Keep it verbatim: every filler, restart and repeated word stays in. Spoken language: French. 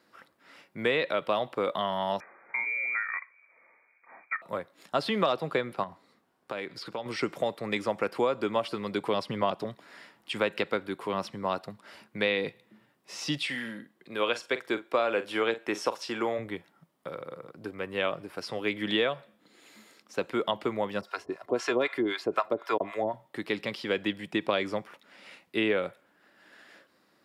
Mais euh, par exemple, un... Ouais. Un semi-marathon quand même, enfin... Parce que par exemple, je prends ton exemple à toi, demain je te demande de courir un semi-marathon, tu vas être capable de courir un semi-marathon. Mais si tu ne respectes pas la durée de tes sorties longues euh, de manière, de façon régulière, ça peut un peu moins bien se passer. Après, c'est vrai que ça t'impactera moins que quelqu'un qui va débuter, par exemple. Et euh,